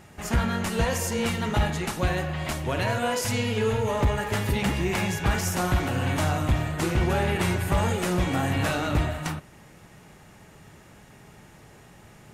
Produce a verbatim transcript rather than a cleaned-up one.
Talentless in a magic way. Whenever I see you, all I can think is my summer love. We're waiting for you, my love.